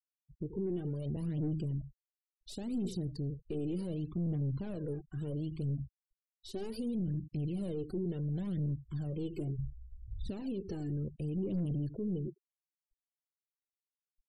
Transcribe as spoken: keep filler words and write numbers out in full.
ikumi na mwenda ahari igana, shaaha ishatu eri ahari ikumi na mukaaga ahari igana, shaaha ina eri ahari ikumi na munaana ahari igana, shaaha itaano eri ahari ikumi